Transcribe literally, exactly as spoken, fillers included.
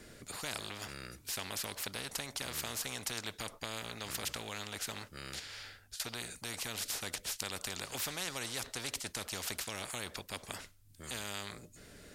själv. Mm. Samma sak för dig, tänker jag. Det fanns ingen tydlig pappa de första åren liksom. Mm. Så det, det kan säkert ställa till det. Och för mig var det jätteviktigt att jag fick vara arg på pappa. Mm. Eh,